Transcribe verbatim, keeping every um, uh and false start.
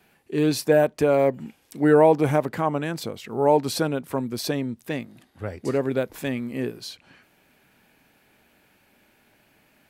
is that uh, we are all to have a common ancestor. We're all descended from the same thing, right? Whatever that thing is.